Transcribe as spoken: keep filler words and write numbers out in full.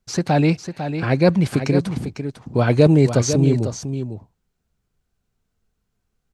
بصيت عليه عجبني فكرته وعجبني تصميمه.